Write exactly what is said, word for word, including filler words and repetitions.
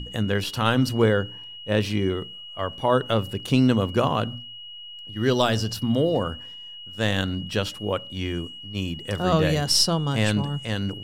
And there's times where, as you are part of the kingdom of God, you realize it's more than just what you need every oh, day. Oh, yes, so much and, more. And